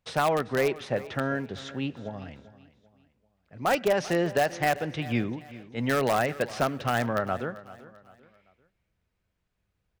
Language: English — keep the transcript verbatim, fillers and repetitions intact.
Sour grapes had turned to sweet wine. And my guess is that's happened to you in your life at some time or another.